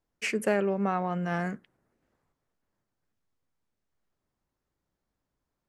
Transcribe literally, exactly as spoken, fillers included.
是在罗马往南。